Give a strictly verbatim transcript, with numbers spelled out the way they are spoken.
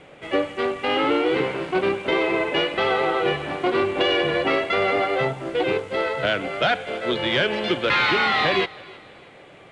And that was the end of the Jim Kenny